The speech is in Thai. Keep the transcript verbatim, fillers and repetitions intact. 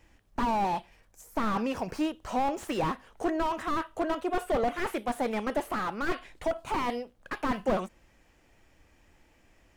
แต่สามีของพี่ท้องเสียคุณน้องคะคุณน้องคิดว่าส่วนลด ห้าสิบเปอร์เซ็นต์ เนี่ยมันจะสามารถทดแทนอาการป่วยของ